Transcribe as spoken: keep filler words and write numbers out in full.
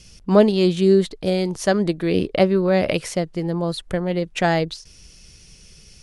Money is used in some degree everywhere except in the most primitive tribes.